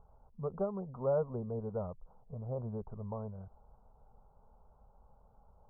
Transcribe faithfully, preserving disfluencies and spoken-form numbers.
Montgomery gladly made it up and handed it to the miner.